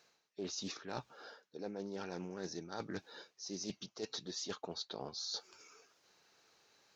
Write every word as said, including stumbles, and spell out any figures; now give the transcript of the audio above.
Elle siffla, de la manière la moins aimable, ces épithètes de circonstance.